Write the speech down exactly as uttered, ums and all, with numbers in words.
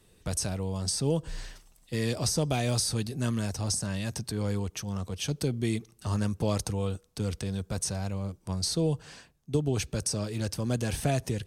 pecáról van szó. A szabály az, hogy nem lehet használni etetőhajót, csónakot, stb., hanem partról történő pecáról van szó. Dobós peca, illetve a meder feltér